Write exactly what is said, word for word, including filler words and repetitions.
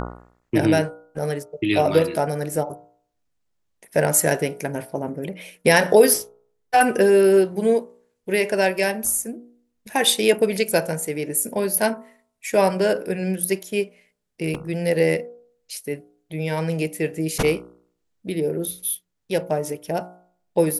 Hı Yani hı. ben analiz, Biliyorum, dört aynen. tane analiz aldım. Diferansiyel denklemler falan böyle. Yani o yüzden e, bunu buraya kadar gelmişsin. Her şeyi yapabilecek zaten seviyedesin. O yüzden şu anda önümüzdeki e, günlere işte dünyanın getirdiği şey biliyoruz yapay zeka. O yüzden